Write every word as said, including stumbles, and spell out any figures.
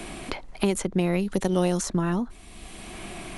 answered Mary with a loyal smile.